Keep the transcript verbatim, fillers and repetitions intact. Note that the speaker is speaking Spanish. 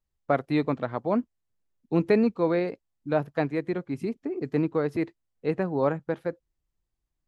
partido contra Japón. Un técnico ve la cantidad de tiros que hiciste, el técnico va a decir, esta jugadora es perfecta